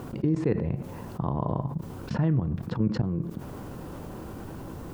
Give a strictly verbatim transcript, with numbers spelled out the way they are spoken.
일 세대 어, 살몬 정착